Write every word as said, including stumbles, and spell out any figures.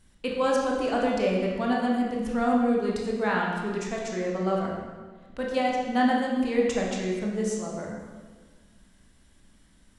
It was but the other day that one of them had been thrown rudely to the ground through the treachery of a lover, but yet none of them feared treachery from this lover.